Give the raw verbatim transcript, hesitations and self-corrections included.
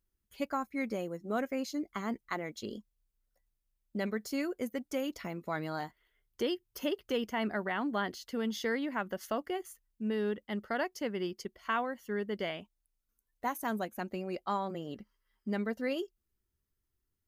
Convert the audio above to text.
Kick off your day with motivation and energy. Number two is the daytime formula. Day- take daytime around lunch to ensure you have the focus, mood, and productivity to power through the day. That sounds like something we all need. Number three,